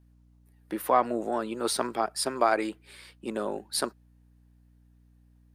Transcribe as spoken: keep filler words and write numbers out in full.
before I move on, you know, somebody, somebody, you know, some